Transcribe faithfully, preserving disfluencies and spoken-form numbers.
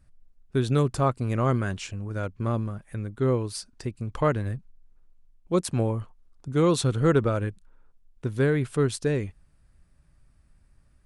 There's no talking in our mansion without Mama and the girls taking part in it. What's more, the girls had heard about it the very first day.